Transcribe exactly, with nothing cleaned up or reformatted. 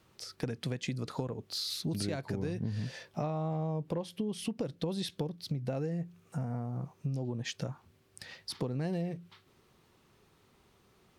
където вече идват хора от, от всякъде. Mm-hmm. А, просто супер. Този спорт ми даде а, много неща. Според мен е